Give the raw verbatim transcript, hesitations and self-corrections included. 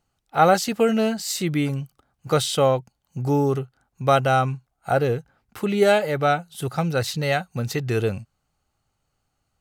आलासिफोरनो सिबिं, गच्छक, गुर, बादाम आरो फुलिया एबा जुखाम जासिनाया मोनसे दोरों।